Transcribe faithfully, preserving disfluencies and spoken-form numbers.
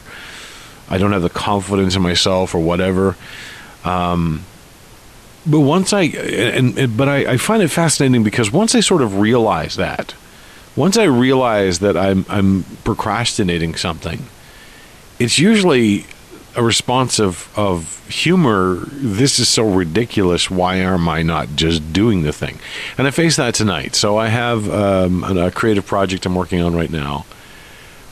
I don't have the confidence in myself or whatever. Um, but once I, and, and but I, I find it fascinating because once I sort of realize that, once I realize that I'm I'm procrastinating something, it's usually a response of, of humor. This is so ridiculous. Why am I not just doing the thing? And I face that tonight. So I have um, a creative project I'm working on right now